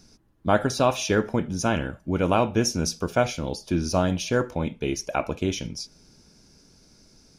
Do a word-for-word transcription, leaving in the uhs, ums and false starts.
Microsoft SharePoint Designer would allow business professionals to design SharePoint-based applications.